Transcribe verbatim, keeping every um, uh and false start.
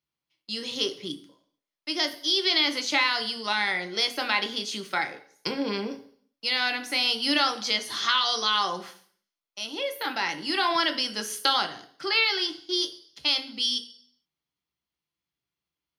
you hit people. Because even as a child, you learn, let somebody hit you first. Mm-hmm. You know what I'm saying? You don't just haul off and hit somebody. You don't want to be the starter. Clearly, he can be